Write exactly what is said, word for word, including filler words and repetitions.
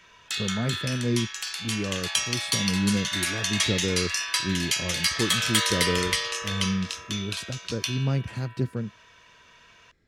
For my family, we are a close family unit. We love each other. We are important to each other. And we respect that we might have different